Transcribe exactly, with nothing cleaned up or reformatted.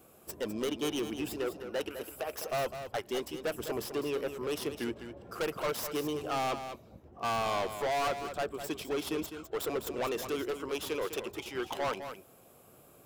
and mitigating and reducing the negative effects of identity theft, or someone stealing your information through credit card skimming, um, uh, fraud type of situations, or someone wanting to steal your information or take a picture of your car.